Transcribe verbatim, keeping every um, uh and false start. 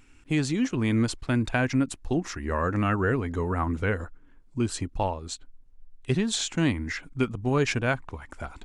He is usually in Miss Plantagenet's poultry yard, and I rarely go round there." Lucy paused. "It is strange that the boy should act like that."